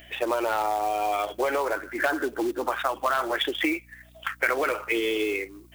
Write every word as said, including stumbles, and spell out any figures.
semana, bueno, gratificante, un poquito pasado por agua, eso sí, pero bueno, eh,